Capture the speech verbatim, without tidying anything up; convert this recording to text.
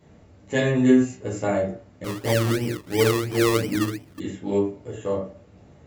Challenges aside, attending World Tour Youth is worth a shot.